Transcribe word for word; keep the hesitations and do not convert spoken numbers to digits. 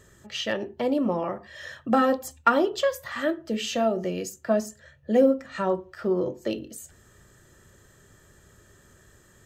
anymore, but I just had to show this because look how cool this.